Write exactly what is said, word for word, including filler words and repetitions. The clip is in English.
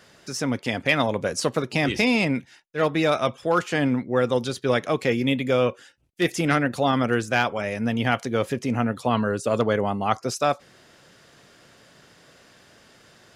this in with campaign a little bit. So for the campaign, there'll be a, a portion where they'll just be like, okay, you need to go fifteen hundred kilometers that way, and then you have to go fifteen hundred kilometers the other way to unlock the stuff.